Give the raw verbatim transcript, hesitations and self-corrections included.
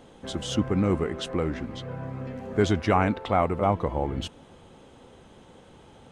of supernova explosions. There's a giant cloud of alcohol in